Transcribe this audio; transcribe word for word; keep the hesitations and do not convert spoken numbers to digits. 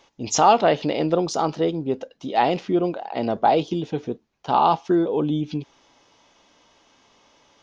In zahlreichen Änderungsanträgen wird die Einführung einer Beihilfe für Tafeloliven